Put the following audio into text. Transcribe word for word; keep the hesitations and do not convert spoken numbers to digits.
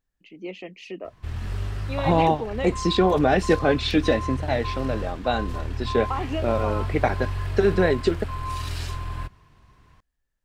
直接生吃的。因为在国内、哦、其实我蛮喜欢吃卷心菜生的凉拌的，就是、啊、呃可以把它对对对就